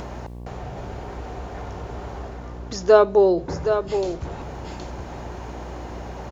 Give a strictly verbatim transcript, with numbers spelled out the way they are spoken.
пиздабол пиздабол